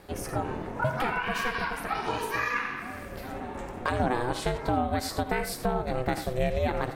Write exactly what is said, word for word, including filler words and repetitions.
Perché ho scelto questa proposta? Allora, ho scelto questo testo, che è un testo di Elia Martini.